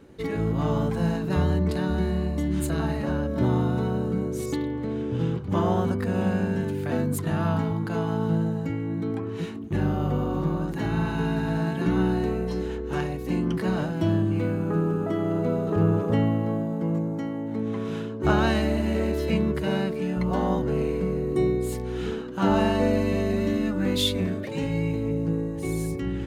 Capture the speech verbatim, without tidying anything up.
To all the Valentines I have lost, all the good friends now gone, know that I, I think of you. I think of you always. I wish you peace.